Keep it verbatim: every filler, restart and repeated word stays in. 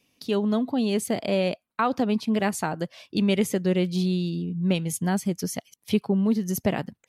que eu não conheça é altamente engraçada e merecedora de memes nas redes sociais. Fico muito desesperada.